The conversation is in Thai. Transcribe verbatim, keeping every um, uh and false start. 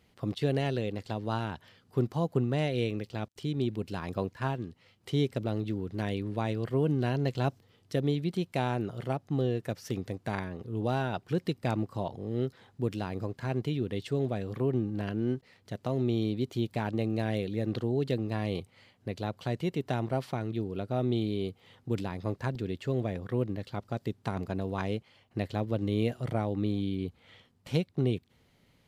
ผมเชื่อแน่เลยนะครับว่าคุณพ่อคุณแม่เองนะครับที่มีบุตรหลานของท่านที่กำลังอยู่ในวัยรุ่นนั้นนะครับจะมีวิธีการรับมือกับสิ่งต่างๆหรือว่าพฤติกรรมของบุตรหลานของท่านที่อยู่ในช่วงวัยรุ่นนั้นจะต้องมีวิธีการยังไงเรียนรู้ยังไงนะครับใครที่ติดตามรับฟังอยู่แล้วก็มีบุตรหลานของท่านอยู่ในช่วงวัยรุ่นนะครับก็ติดตามกันเอาไว้นะครับวันนี้เรามีเทคนิค